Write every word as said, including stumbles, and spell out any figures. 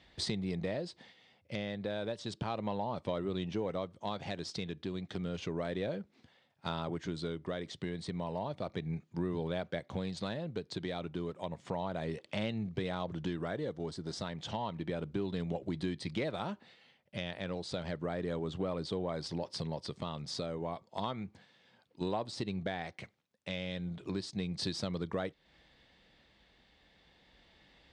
Cindy and Daz. And uh, that's just part of my life. I really enjoy it. I've, I've had a stint at doing commercial radio, uh, which was a great experience in my life up in rural outback Queensland. But to be able to do it on a Friday and be able to do radio voice at the same time, to be able to build in what we do together and, and also have radio as well, is always lots and lots of fun. So uh, I'm love sitting back and listening to some of the great